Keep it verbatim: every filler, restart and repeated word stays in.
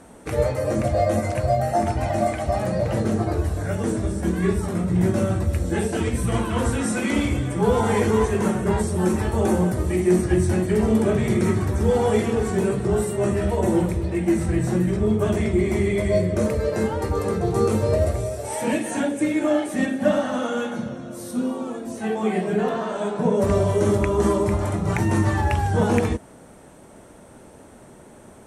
Srećan ti rođendan, sunce moje drago.